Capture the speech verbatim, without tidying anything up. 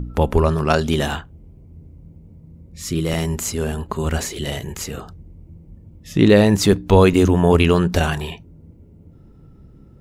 popolano l'aldilà. Silenzio e ancora silenzio. Silenzio e poi dei rumori lontani.